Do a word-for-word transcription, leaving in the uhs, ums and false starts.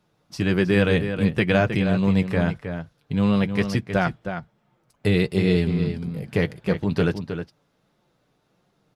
si deve vedere, vedere integrati in un'unica in un'unica città, città e, e, e, che, che, che appunto è la